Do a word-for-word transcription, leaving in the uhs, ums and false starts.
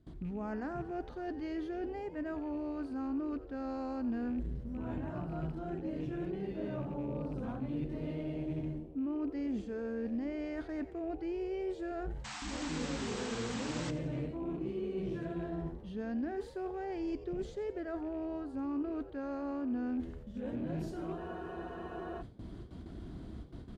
Voilà votre déjeuner, belle rose, en automne. Voilà votre déjeuner, belle rose, en été. Mon déjeuner, répondis-je. Mon déjeuner, répondis-je. Je ne saurais y toucher, belle rose, en automne. Je ne saurais.